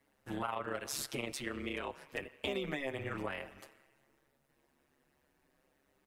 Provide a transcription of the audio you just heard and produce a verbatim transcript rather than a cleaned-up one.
louder at a scantier meal than any man in your land.